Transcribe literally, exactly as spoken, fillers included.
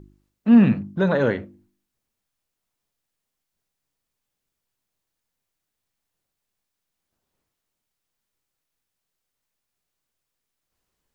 อืมเรื่องอะไรเอ่ย